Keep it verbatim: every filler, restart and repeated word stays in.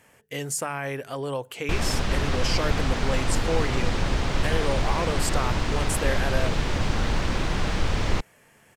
inside a little case, and it'll sharpen the blades for you, and it'll auto stop once they're at a